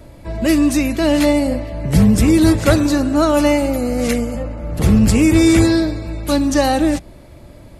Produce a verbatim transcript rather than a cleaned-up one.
നെഞ്ചിതളെ നെഞ്ചിൽ കൊഞ്ചുന്നോളെ പുഞ്ചിരിയിൽ പഞ്ചാര